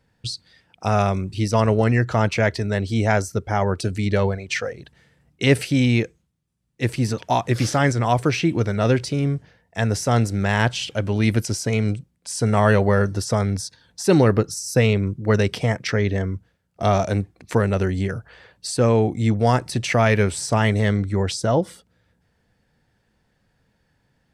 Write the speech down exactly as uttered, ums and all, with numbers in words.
Um, he's on a one-year contract, and then he has the power to veto any trade. If he, if he's if he signs an offer sheet with another team and the Suns match, I believe it's the same scenario where the Suns similar but same where they can't trade him uh, and for another year. So you want to try to sign him yourself.